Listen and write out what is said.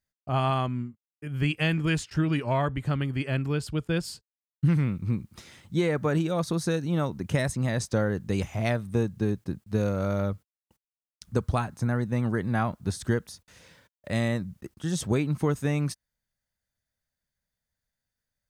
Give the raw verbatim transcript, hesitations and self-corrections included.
Um, the endless truly are becoming the endless with this. Yeah, but he also said, you know, the casting has started. They have the the the the, uh, the plots and everything written out, the scripts, and they're just waiting for things.